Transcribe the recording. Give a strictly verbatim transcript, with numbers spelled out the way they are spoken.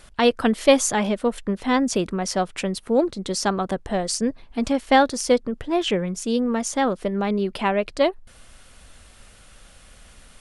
I confess I have often fancied myself transformed into some other person, and have felt a certain pleasure in seeing myself in my new character.